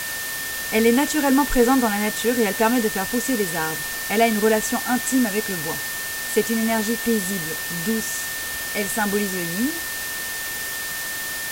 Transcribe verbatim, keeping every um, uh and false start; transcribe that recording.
Elle est naturellement présente dans la nature et elle permet de faire pousser les arbres. Elle a une relation intime avec le bois. C'est une énergie paisible, douce. Elle symbolise le yin.